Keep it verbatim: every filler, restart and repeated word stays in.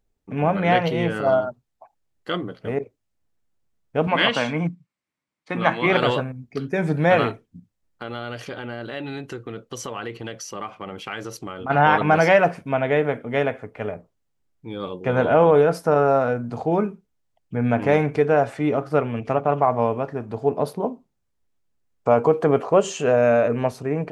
المهم يعني ايه ملاكي ف آه، كمل كمل. ايه يا ما ماشي. تقاطعنيش. سيبني لا احكي ما لك انا عشان كلمتين في انا دماغي. انا انا خ... انا قلقان ان انت تكون اتصل عليك هناك الصراحه، فانا مش عايز اسمع ما انا الحوار ما انا جاي النصب. لك ما انا جاي لك جاي لك في الكلام. يا كان الاول الله. يا اسطى الدخول من مم. مكان كده فيه اكتر من ثلاث اربع بوابات للدخول اصلا. فكنت بتخش، آه، المصريين